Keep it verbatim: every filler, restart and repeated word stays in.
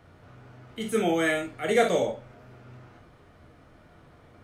いつも応援ありがとう。